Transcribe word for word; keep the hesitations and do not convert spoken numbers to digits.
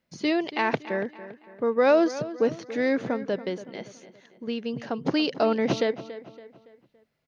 Soon after, Burroughs withdrew from the business, leaving complete ownership